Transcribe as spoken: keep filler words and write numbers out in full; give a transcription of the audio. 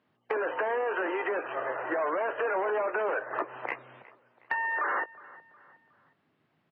In the stands, or you just y'all resting, or what are y'all doing?